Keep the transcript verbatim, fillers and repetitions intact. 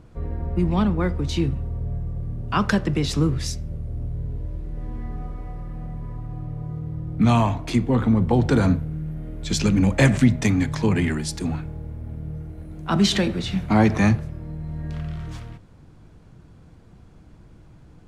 We want to work with you. I'll cut the bitch loose. No, keep working with both of them. Just let me know everything that Claudia is doing. I'll be straight with you. All right, then.